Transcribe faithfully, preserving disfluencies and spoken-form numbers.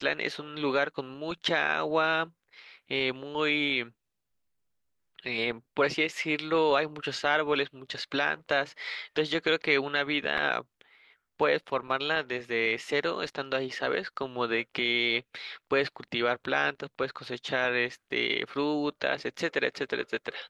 Cuscatlán es un lugar con mucha agua, eh, muy, eh, por así decirlo, hay muchos árboles, muchas plantas. Entonces yo creo que una vida puedes formarla desde cero estando ahí, ¿sabes? Como de que puedes cultivar plantas, puedes cosechar este frutas, etcétera, etcétera, etcétera.